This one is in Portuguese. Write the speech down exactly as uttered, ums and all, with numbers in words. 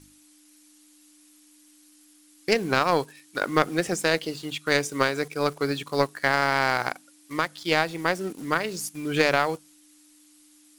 Penal? Nessa série que a gente conhece mais aquela coisa de colocar maquiagem mais, mais no geral